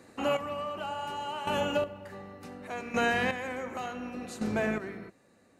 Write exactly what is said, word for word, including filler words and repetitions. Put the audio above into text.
On the road I look, and there runs Mary.